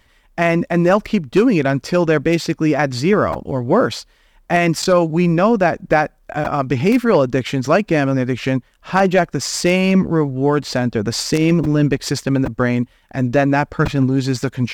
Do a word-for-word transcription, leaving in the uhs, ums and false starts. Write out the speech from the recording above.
And, and they'll keep doing it until they're basically at zero or worse. And so we know that that uh, behavioral addictions like gambling addiction hijack the same reward center, the same limbic system in the brain, and then that person loses the control